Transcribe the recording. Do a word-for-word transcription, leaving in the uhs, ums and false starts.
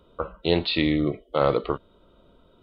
into uh, the